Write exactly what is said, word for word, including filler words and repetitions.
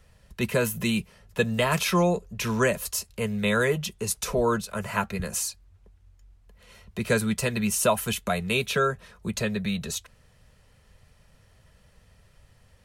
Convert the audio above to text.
because the the natural drift in marriage is towards unhappiness. Because we tend to be selfish by nature, we tend to be dist-